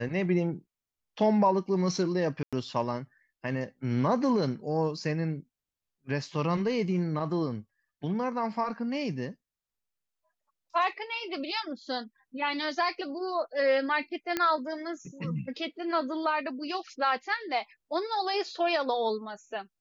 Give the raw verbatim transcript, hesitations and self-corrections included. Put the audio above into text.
ne bileyim ton balıklı mısırlı yapıyoruz falan. Hani noodle'ın o senin restoranda yediğin noodle'ın bunlardan farkı neydi? Farkı neydi biliyor musun? Yani özellikle bu e, marketten aldığımız paketli noodle'larda bu yok zaten de. Onun olayı soyalı olması.